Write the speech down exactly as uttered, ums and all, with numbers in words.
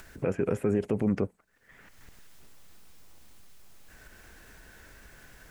hasta hasta cierto punto.